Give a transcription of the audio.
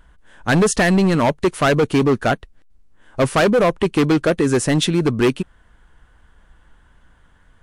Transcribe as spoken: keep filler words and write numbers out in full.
Understanding an optic fiber cable cut. A fiber optic cable cut is essentially the breaking